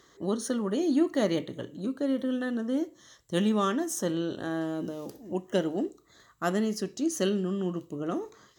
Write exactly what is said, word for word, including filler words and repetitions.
ஒரு செல் உடைய யூகேரியட்டுகள். யூகேரியட்டுகள்னால் என்னது? தெளிவான செல் அந்த உட்கருவும் அதனை சுற்றி செல் நுண் உறுப்புகளும்